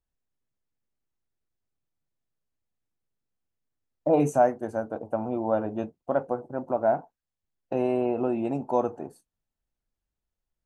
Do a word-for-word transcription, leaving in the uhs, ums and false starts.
Exacto, exacto, está muy igual. Yo, por por ejemplo, acá eh, lo dividen en cortes.